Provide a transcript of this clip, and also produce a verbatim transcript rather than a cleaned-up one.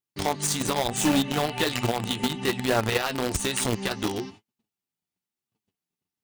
trente-six ans en soulignant qu'elle grandit vite et lui avait annoncé son cadeau.